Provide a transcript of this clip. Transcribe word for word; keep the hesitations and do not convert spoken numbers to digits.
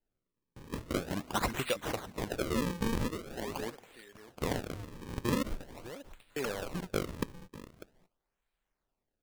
I can pick up something. Yeah.